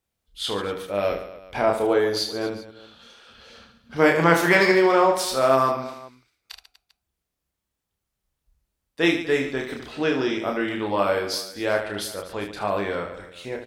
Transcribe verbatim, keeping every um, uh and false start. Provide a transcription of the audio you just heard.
sort of uh, pathways. And am I, am I forgetting anyone else? Um, they, they they completely underutilized the actress that played Talia. I can't